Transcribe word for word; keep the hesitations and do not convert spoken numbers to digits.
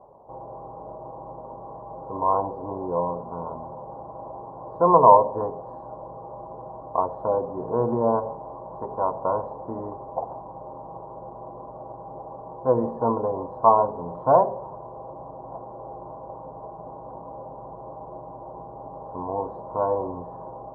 reminds me of um, similar objects I showed you earlier. Check out those two. Very similar in size and shape. Some more strange